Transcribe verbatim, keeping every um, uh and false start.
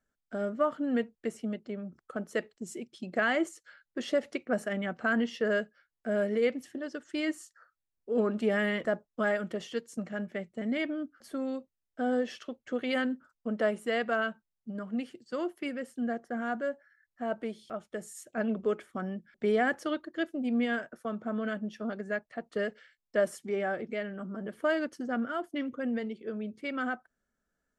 äh, Wochen mit bisschen mit dem Konzept des Ikigais beschäftigt, was eine japanische äh, Lebensphilosophie ist und die einen dabei unterstützen kann, vielleicht sein Leben zu äh, strukturieren. Und da ich selber noch nicht so viel Wissen dazu habe, habe ich auf das Angebot von Bea zurückgegriffen, die mir vor ein paar Monaten schon mal gesagt hatte, dass wir ja gerne nochmal eine Folge zusammen aufnehmen können, wenn ich irgendwie ein Thema habe.